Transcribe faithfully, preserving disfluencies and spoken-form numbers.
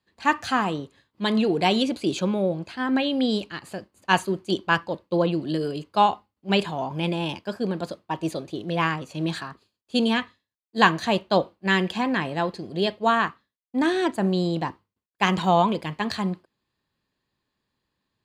ถ้าไข่มันอยู่ได้ยี่สิบสี่ชั่วโมงถ้าไม่มีอสอสุจิปรากฏตัวอยู่เลยก็ไม่ท้องแน่ๆก็คือมันประสบปฏิสนธิไม่ได้ใช่ไหมคะทีเนี้ยหลังไข่ตกนานแค่ไหนเราถึงเรียกว่าน่าจะมีแบบการท้องหรือการตั้งครรภ์